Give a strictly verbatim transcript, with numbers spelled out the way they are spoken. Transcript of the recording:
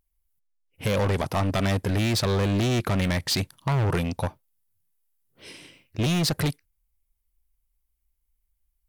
He olivat antaneet Liisalle liikanimeksi Aurinko. Liisa klik